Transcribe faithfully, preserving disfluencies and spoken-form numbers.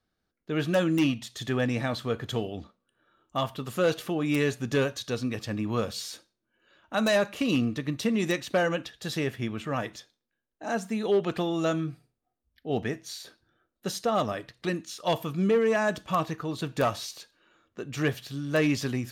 There is no need to do any housework at all. After the first four years, the dirt doesn't get any worse. And they are keen to continue the experiment to see if he was right. As the orbital, um, orbits, the starlight glints off of myriad particles of dust that drift lazily